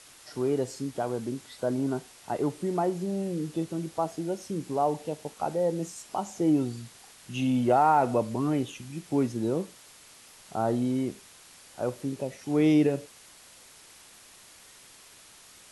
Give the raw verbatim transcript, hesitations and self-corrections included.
cachoeira, assim, que a água é bem cristalina. Eu fui mais em questão de passeios assim, lá o que é focado é nesses passeios de água, banho, esse tipo de coisa, entendeu? Aí, aí eu fui em cachoeira.